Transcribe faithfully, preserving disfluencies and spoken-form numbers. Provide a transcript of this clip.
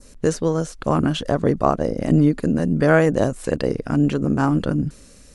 This will astonish everybody, and you can then bury their city under the mountain.